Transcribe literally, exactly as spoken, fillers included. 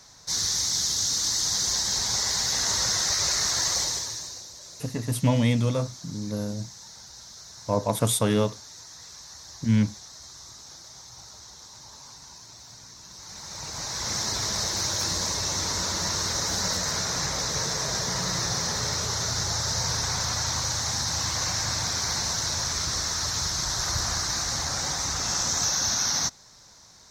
فاكر اسمهم ايه دول ال أربعتاشر صياد؟ امم.